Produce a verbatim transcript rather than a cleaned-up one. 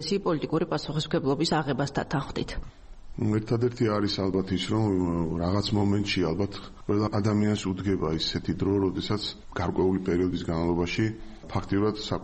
პოლიტიკური პასუხისმგებლობის აღებას დათანხმდით. ერთადერთი არის ალბათ ის, რომ რაღაც მომენტში ალბათ ყველა ადამიანს უდგება ისეთი დრო, როდესაც გარკვეული პერიოდის განმავლობაში ფაქტიურად